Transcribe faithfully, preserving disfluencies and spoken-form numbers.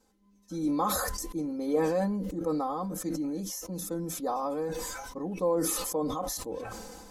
Die Macht in Mähren übernahm für die nächsten fünf Jahre Rudolf von Habsburg.